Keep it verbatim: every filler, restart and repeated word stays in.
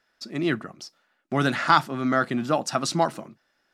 and eardrums. More than half of American adults have a smartphone.